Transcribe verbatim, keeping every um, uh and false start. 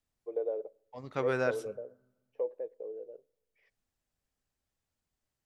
Kabul ederdim. Onu kabul Net kabul edersin. ederdim. Çok net kabul ederdim.